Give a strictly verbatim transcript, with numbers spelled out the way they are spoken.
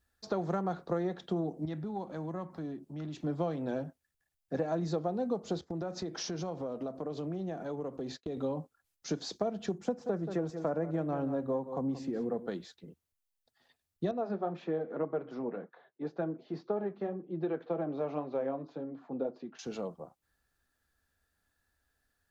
w ramach projektu Nie było Europy, mieliśmy wojnę, realizowanego przez Fundację Krzyżowa dla Porozumienia Europejskiego przy wsparciu przedstawicielstwa regionalnego Komisji Europejskiej. Ja nazywam się Robert Żurek. Jestem historykiem i dyrektorem zarządzającym Fundacji Krzyżowa.